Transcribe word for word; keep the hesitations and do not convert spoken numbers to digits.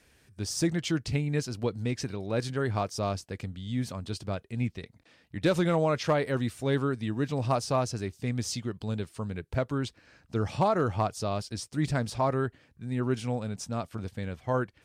The signature tanginess is what makes it a legendary hot sauce that can be used on just about anything. You're definitely going to want to try every flavor. The original hot sauce has a famous secret blend of fermented peppers. Their hotter hot sauce is three times hotter than the original, and it's not for the faint of heart.